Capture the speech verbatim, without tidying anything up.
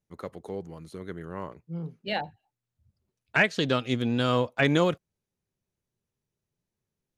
a couple cold ones. Don't get me wrong. Mm. Yeah. I actually don't even know. I know it